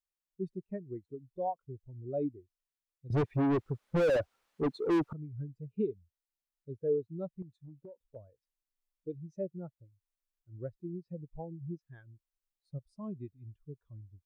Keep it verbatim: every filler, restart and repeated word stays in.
Mister Kenwigs looked darkly upon the ladies, as if he would prefer its all coming home to him, as there was nothing to be got by it, but he said nothing, and resting his head upon his hand, subsided into a kind of